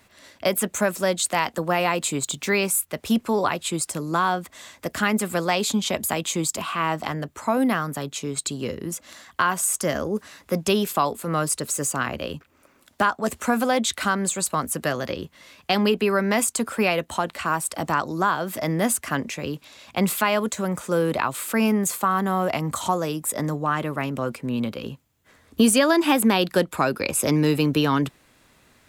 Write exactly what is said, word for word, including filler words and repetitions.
It's a privilege that the way I choose to dress, the people I choose to love, the kinds of relationships I choose to have, and the pronouns I choose to use are still the default for most of society. But with privilege comes responsibility, and we'd be remiss to create a podcast about love in this country and fail to include our friends, whānau, and colleagues in the wider rainbow community. New Zealand has made good progress in moving beyond